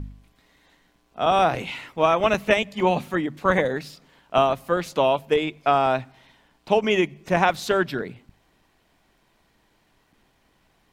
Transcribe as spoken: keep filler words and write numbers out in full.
Uh, well, I want to thank you all for your prayers. Uh, first off, they uh, told me to, to have surgery.